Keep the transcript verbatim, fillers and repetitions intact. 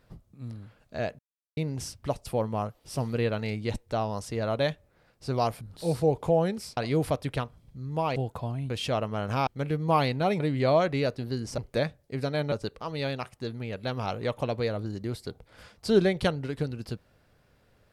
Mm. Eh, det finns plattformar som redan är jätteavancerade. Så varför? Och få coins? Jo, för att du kan mina och köra med den här. Men du minar inte. Du gör det att du visar inte. Utan ändå typ, ja ah, men jag är en aktiv medlem här. Jag kollar på era videos typ. Tydligen kan du, kunde du typ